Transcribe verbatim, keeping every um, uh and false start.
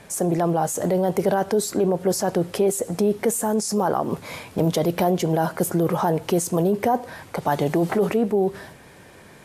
sembilan belas dengan tiga ratus lima puluh satu kes dikesan semalam yang menjadikan jumlah keseluruhan kes meningkat kepada dua puluh ribu